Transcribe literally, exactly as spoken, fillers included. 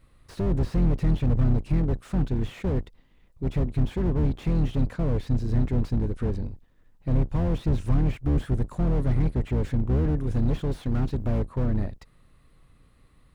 Bestowed the same attention upon the cambric front of his shirt, which had considerably changed in color since his entrance into the prison, and he polished his varnished boots with a corner of a handkerchief embroidered with initials surmounted by a coronet.